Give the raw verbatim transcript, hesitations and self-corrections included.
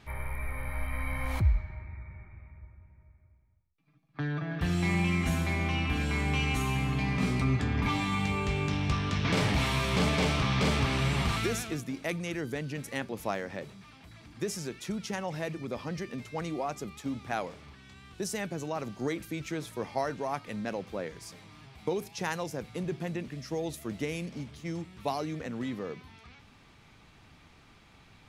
This is the Egnater Vengeance amplifier head. This is a two-channel head with one hundred twenty watts of tube power. This amp has a lot of great features for hard rock and metal players. Both channels have independent controls for gain, E Q, volume, and reverb.